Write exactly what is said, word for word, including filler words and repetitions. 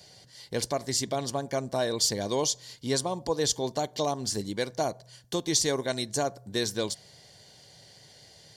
Els participants van cantar Els Segadors i es van poder escoltar clams de llibertat, tot i ser organitzat des dels